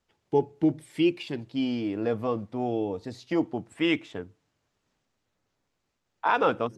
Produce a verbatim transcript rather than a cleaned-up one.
Pulp Fiction que levantou. Você assistiu Pulp Fiction? Ah, não, então.